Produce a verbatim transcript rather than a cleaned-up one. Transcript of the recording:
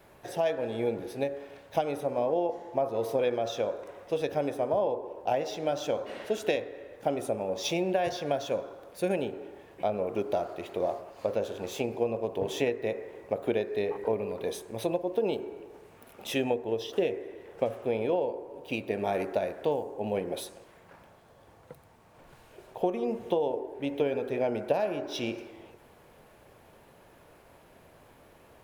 最後に言うんですね。神様をまず恐れましょう。そして神様を愛しましょう。そして神様を信頼しましょう。そういうふうにあのルターっていう人は私たちに信仰のことを教えて、まあ、くれておるのです。まあ、そのことに注目をして、まあ、福音を聞いてまいりたいと思います。コリント人への手紙だいいち